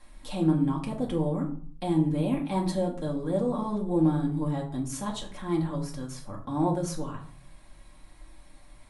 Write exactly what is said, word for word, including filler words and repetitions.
came a knock at the door, and there entered the little old woman who had been such a kind hostess for all this while.